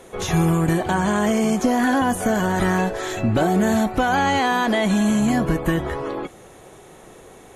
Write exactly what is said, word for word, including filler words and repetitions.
छोड़ आए जहाँ सारा, बना पाया नहीं अब तक।